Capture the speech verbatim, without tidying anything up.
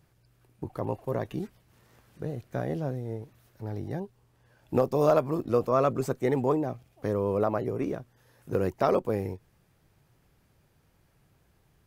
Buscamos por aquí. ¿Ves? Esta es la de Analiyan. No todas las, no todas las blusas tienen boina, pero la mayoría de los establos, pues,